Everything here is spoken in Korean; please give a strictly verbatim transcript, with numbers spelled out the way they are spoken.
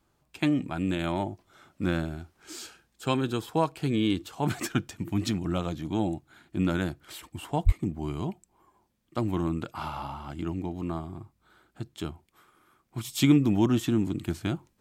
캥 맞네요. 네. 처음에 저 소확행이 처음에 들을 때 뭔지 몰라가지고 옛날에 소확행이 뭐예요? 딱 물었는데 아 이런 거구나 했죠. 혹시 지금도 모르시는 분 계세요?